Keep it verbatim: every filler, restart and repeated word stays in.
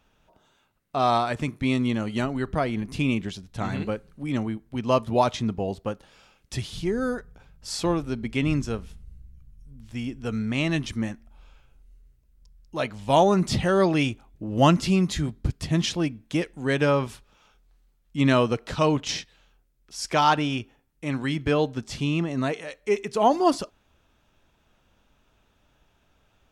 Uh, I think being, you know, young, we were probably, you know, teenagers at the time, mm-hmm. but we, you know, we, we loved watching the Bulls, but to hear sort of the beginnings of the, the management, like voluntarily wanting to potentially get rid of, you know, the coach, Scottie, and rebuild the team. And like, it, it's almost